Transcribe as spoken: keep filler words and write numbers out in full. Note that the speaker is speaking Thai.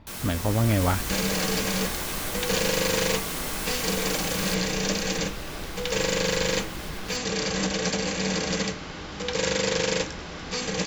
หมายความว่าไงวะ